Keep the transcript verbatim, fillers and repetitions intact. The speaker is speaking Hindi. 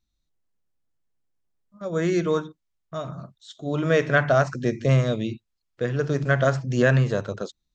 हाँ वही रोज। हाँ स्कूल में इतना टास्क देते हैं अभी, पहले तो इतना टास्क दिया नहीं जाता था